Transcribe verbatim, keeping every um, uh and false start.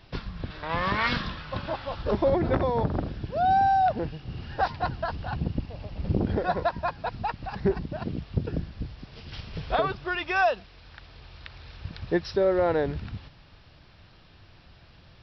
Oh no! Woo! That was pretty good! It's still running.